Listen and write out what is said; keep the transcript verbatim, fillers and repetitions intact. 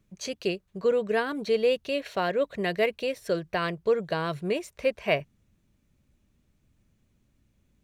जिके गुरुग्राम जिले के फ़ारुख़नगर के सुल्तानपुर गाँव में स्थित है।